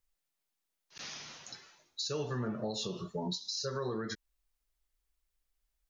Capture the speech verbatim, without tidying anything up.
Silverman also performs several original